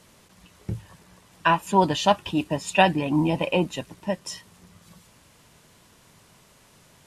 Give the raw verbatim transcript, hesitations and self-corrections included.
I saw the shopkeeper struggling near the edge of the pit.